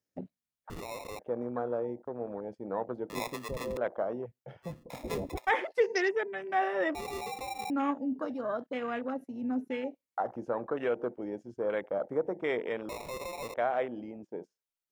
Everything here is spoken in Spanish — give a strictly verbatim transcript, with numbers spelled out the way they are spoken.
¿Qué animal hay como muy así? No, pues yo creo que un perro de la calle. Pero eso no es nada de... No, un coyote o algo así, no sé. Ah, quizá un coyote pudiese ser acá. Fíjate que en acá hay linces.